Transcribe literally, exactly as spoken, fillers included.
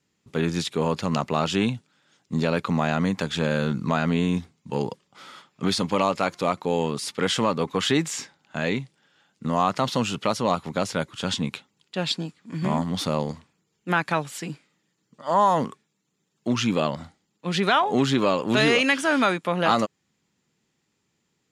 päťhviezdičkový hotel na pláži, nedaleko Miami, takže Miami bol, aby som povedal takto, ako z Prešova do Košic, hej. No a tam som už pracoval ako v gastre, ako čašník. Čašník. Mhm. No, musel. Mákal si. No, užíval. Užíval? Užíval. To užíval. Je inak zaujímavý pohľad. Áno.